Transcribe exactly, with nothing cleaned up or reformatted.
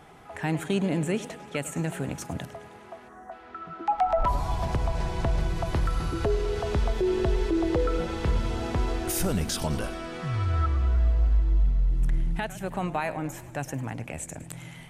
Kein Frieden in Sicht, jetzt in der Phoenix-Runde. Phoenix-Runde. Herzlich willkommen bei uns, das sind meine Gäste.